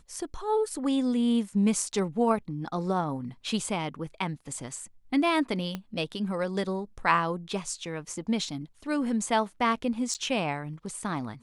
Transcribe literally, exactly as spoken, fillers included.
"Suppose we leave Mister Wharton alone," she said with emphasis, and Anthony, making her a little proud gesture of submission, threw himself back in his chair and was silent.